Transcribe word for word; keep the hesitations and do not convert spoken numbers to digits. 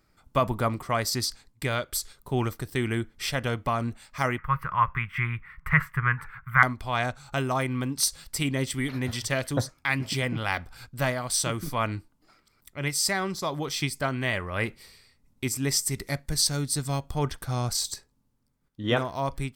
Bubblegum Crisis, GURPS, Call of Cthulhu, Shadowbun, Harry Potter R P G, Testament, Vampire, Alignments, Teenage Mutant Ninja Turtles, and GenLab. They are so fun. And it sounds like what she's done there, right, is listed episodes of our podcast. Yeah. Our R P